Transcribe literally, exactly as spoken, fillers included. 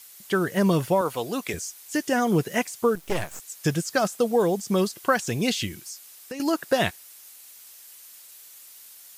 Doctor Emma Varvaloucas sit down with expert guests to discuss the world's most pressing issues. They look back